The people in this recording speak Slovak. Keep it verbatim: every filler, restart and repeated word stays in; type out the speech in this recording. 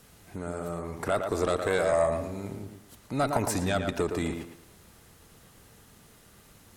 krátkozraké a na konci dňa by to tí